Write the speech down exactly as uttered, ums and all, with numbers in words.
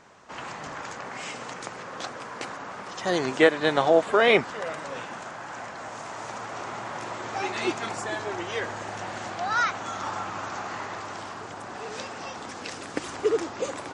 Can't even get it in the whole frame. Hey, now you come stand over here. What?